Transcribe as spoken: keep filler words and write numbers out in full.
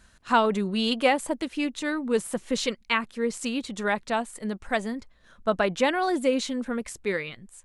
How do we guess at the future with sufficient accuracy to direct us in the present, but by generalization from experience?